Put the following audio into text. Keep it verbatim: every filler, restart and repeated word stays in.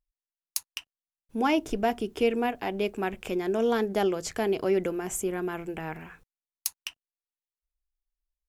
Mwai Kibaki, ker mar adek mar Kenya, noland jaloch kane oyudo masira mar ndara.